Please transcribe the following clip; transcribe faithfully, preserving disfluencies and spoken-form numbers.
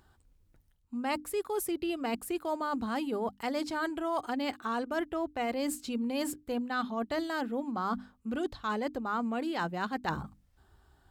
Mexico city, મેક્સિકોમાં ભાઈઓ Alejandro અને Alberto Perez Jimenez તેમના હોટલના રૂમમાં મૃત હાલતમાં મળી આવ્યા હતા.